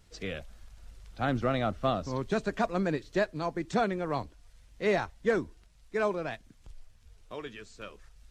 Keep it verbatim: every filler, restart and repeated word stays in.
here. Time's running out fast. Oh, just a couple of minutes, Jet, and I'll be turning around. Here, you. Get hold of that. Hold it yourself.